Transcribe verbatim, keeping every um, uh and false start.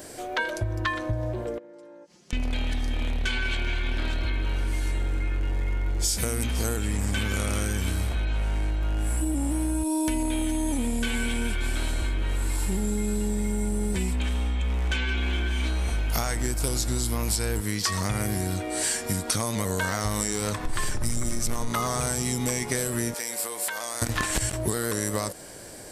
seven thirty in the light. Ooh, ooh. I get those goosebumps every time, yeah. You come around, yeah. You ease my mind, you make everything feel fine. Worry about